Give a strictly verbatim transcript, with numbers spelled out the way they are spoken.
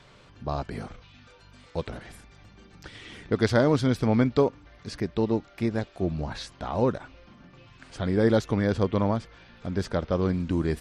va a peor. Otra vez. Lo que sabemos en este momento es que todo queda como hasta ahora. Sanidad y las comunidades autónomas han descartado endurecer